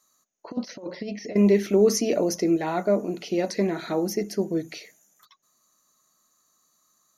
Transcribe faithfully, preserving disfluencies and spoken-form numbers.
Kurz vor Kriegsende floh sie aus dem Lager und kehrte nach Hause zurück.